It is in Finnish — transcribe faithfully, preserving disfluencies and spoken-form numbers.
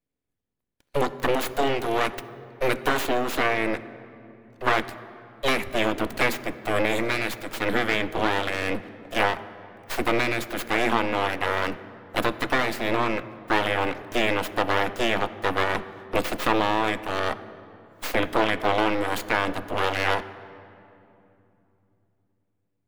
Mutta musta tuntuu, että, että tosi usein vaikka lehtijutut keskittyy niihin menestyksen hyviin puoliin ja sitä menestystä ihannoidaan. Ja totta kai siinä on paljon kiinnostavaa ja kiihottavaa, mutta sitten samaan aikaan sillä kolikolla on myös kääntöpuolia.